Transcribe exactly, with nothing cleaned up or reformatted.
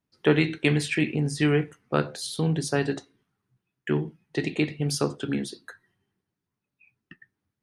He studied chemistry in Zurich but soon decided to dedicate himself to music.